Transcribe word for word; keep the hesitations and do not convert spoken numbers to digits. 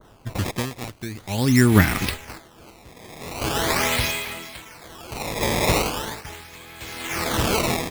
all year round.